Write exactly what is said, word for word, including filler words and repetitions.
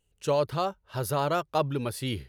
چوتھا ہزاره قبل مسیح